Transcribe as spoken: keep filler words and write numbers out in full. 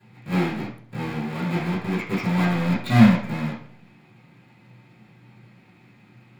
Quindi questo sono i tempi.